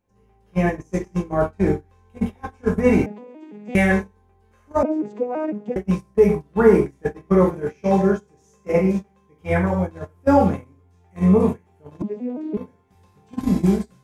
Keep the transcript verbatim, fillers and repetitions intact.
Canon sixteen Mark two can capture video. And pros get these big rigs that they put over their shoulders to steady the camera when they're filming and moving. So you can use